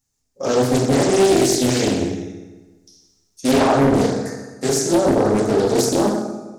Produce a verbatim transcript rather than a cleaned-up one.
فبالتالي اسمين، في عندك تسلا وعندك تسلا